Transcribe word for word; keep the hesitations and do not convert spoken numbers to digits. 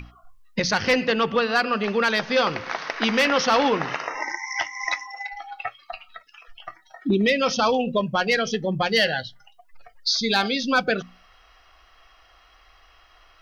Esa gente no puede darnos ninguna lección, y menos aún, y menos aún, compañeros y compañeras, si la misma persona